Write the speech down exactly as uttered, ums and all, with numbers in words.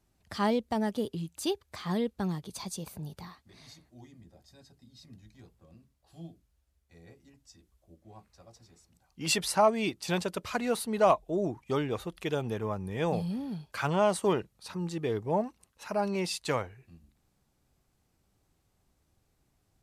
가을방학의 일 집 가을방학이 차지했습니다. 이십오 위입니다. 지난 차트 이십육 위였던 구의 일 집 고고학자가 차지했습니다. 이십사 위 지난 차트 팔 위였습니다. 오, 열여섯 계단 내려왔네요. 네. 강하솔 삼 집 앨범 사랑의 시절. 음.